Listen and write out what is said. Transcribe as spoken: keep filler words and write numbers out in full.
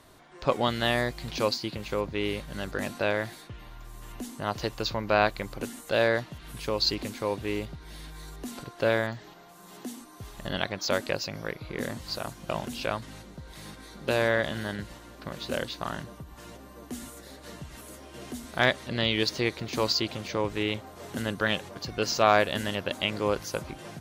put one there, Control C, Control V, and then bring it there. Then I'll take this one back and put it there, Control C, Control V, put it there, and then I can start guessing right here, so that won't show. There, and then pretty much there is fine. Alright, and then you just take a Control C, Control V, and then bring it to this side, and then you have to angle it so if you